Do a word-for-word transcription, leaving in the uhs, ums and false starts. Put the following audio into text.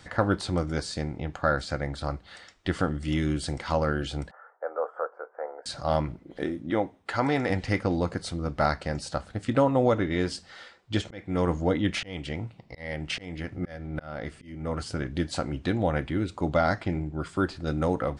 I covered some of this in, in prior settings on different views and colors and, and those sorts of things. Um, you know, come in and take a look at some of the back end stuff. And if you don't know what it is, just make note of what you're changing and change it. And then uh, if you notice that it did something you didn't want to do, is go back and refer to the note of